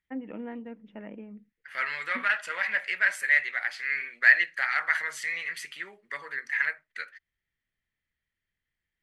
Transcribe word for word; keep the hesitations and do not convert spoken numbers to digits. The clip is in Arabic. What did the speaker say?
عندي الاونلاين ده مش على ايام. فالموضوع بقى اتسوحنا في ايه بقى السنه دي بقى، عشان بقى لي بتاع اربع خمس سنين ام سي كيو باخد الامتحانات